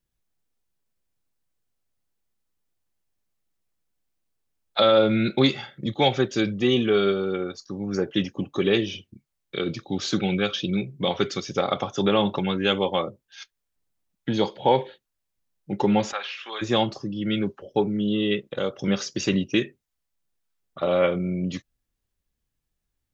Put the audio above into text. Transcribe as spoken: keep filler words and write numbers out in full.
Euh, oui, du coup, en fait, dès le, ce que vous vous appelez du coup le collège, euh, du coup secondaire chez nous, bah en fait, c'est à, à partir de là, on commence déjà à avoir euh, plusieurs profs. On commence à choisir entre guillemets nos premiers euh, premières spécialités. Euh, du